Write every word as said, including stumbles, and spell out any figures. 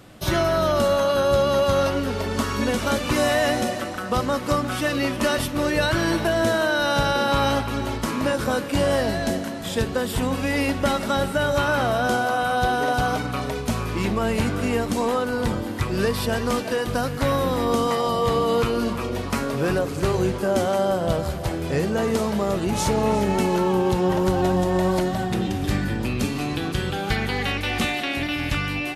במקום שנפגשנו ילדה, מחכה שתשובי בחזרה. אם הייתי יכול לשנות את הכל ולחזור איתך אל היום הראשון.